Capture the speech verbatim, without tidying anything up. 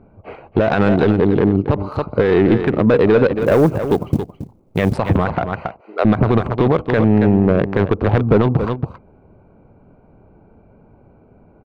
لا انا ال- ال- ال- الطبخ آه، يمكن بدأ بدأ في الاول في اكتوبر. يعني صح، معاك حق. اما احنا كنا في اكتوبر كان كان كنت بحب نطبخ